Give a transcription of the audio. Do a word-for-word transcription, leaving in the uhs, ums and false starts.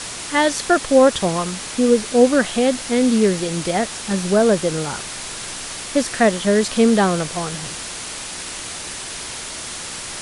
As for poor Tom, he was over head and ears in debt as well as in love. His creditors came down upon him.